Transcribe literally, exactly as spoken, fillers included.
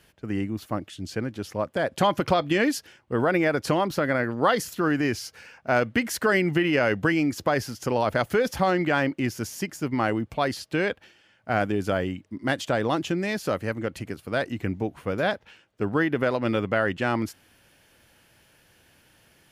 to the Eagles Function Centre just like that. Time for club news. We're running out of time, so I'm going to race through this. Uh, big screen video bringing Spaces to life. Our first home game is the sixth of May. We play Sturt. Uh, there's a match day luncheon there, so if you haven't got tickets for that, you can book for that. The redevelopment of the Barry Jarman